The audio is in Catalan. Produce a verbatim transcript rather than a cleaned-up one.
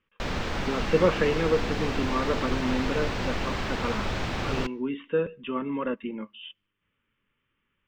La seva feina va ser continuada per un membre de Softcatalà, el lingüista Joan Moratinos.